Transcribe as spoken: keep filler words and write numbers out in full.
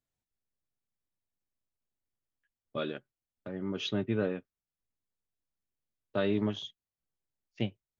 Olha, tem uma excelente ideia. Está aí, mas sim.